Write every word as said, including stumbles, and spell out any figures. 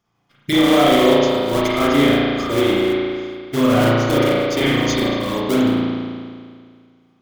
另外有很多插件可以用来测整兼容性和温度。